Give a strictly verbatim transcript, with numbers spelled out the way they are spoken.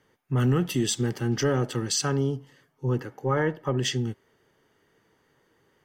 Manutius met Andrea Torresani, who had acquired publishing